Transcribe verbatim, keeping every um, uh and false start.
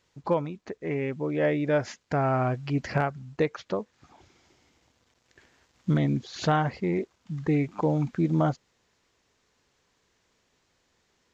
commit, eh, voy a ir hasta GitHub Desktop, mensaje de confirmación.